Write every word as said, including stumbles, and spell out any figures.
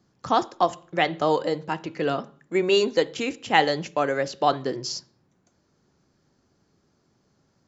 Cost of rental, in particular, remains the chief challenge for the respondents.